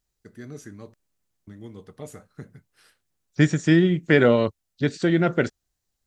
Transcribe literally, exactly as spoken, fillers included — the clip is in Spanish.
que tienes y no ninguno te pasa. Sí, sí, sí, pero yo sí soy una persona